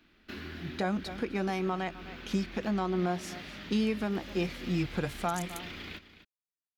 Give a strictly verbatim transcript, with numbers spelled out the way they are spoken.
Don't put your name on it. Keep it anonymous, even if you put a five